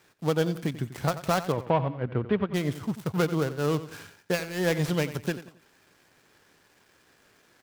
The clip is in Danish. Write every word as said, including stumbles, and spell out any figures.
Hvordan fik du klargjort for ham, at det var det parkeringshus, og hvad du havde lavet? Ja, jeg kan simpelthen ikke fortælle.